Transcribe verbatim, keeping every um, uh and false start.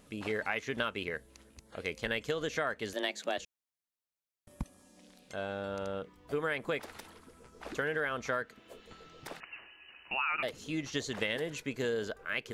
be here. I should not be here. Okay, can I kill the shark is the next question. Uh, Boomerang, quick. Turn it around, shark. A huge disadvantage because I can